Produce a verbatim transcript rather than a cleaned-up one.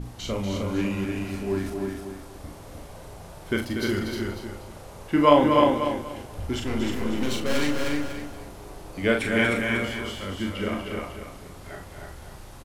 Someone read forty, forty, fifty-two. Two volunteers. Who's going to be first? Miss Betty? You got your hand up? Good job.